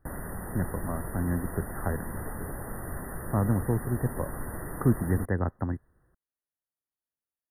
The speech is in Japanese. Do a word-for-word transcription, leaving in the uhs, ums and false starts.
やっぱまあさんじゅうよじゅっぷんで入るんですけど、まあでもそうするとやっぱ空気全体が温まり